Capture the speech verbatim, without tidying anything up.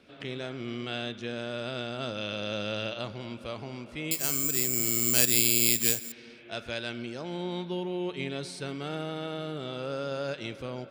لما جاءهم فهم في أمر مريج أفلم ينظروا إلى السماء فوق